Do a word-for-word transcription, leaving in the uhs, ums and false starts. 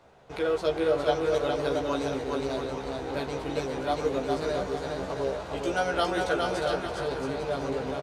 केटाहरु सबैले अब राम्रो राम्रो बलिङ बलिङ ब्याटिङ फिल्डिङ राम्रो गर्दैछ अब यो टुर्नामेन्ट राम्रो स्टार्ट राम्रो स्टार्ट भोलि पनि राम्रो